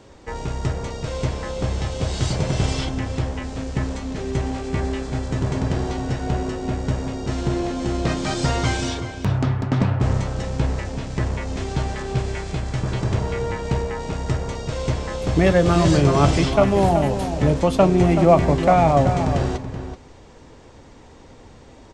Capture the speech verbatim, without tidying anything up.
Mira, hermano mío, aquí estamos, la esposa mía y yo acostados.